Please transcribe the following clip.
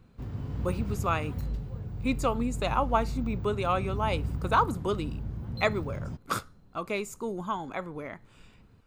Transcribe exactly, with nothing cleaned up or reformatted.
But he was like, he told me, he said, I watched you be bullied all your life. Because I was bullied everywhere. Okay, school, home, everywhere.